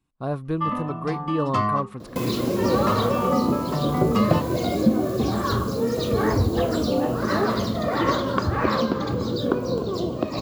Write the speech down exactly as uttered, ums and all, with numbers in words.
I have been with him a great deal on conference committees.